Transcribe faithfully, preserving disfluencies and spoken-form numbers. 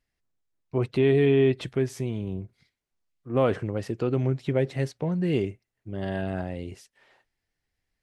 Porque, tipo assim, lógico, não vai ser todo mundo que vai te responder, mas